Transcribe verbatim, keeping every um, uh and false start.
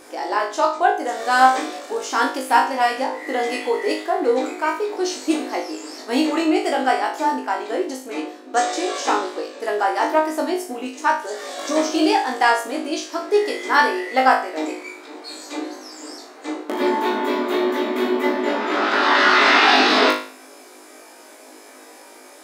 क्या लाल चौक पर तिरंगा को शान के साथ लहराया गया। तिरंगे को देखकर लोग काफी खुश भी दिखाई दिए। वहीं उड़ी में तिरंगा यात्रा निकाली गई जिसमें बच्चे शामिल हुए। तिरंगा यात्रा के समय स्कूली छात्र जोशीले अंदाज में देशभक्ति के नारे लगाते रहे।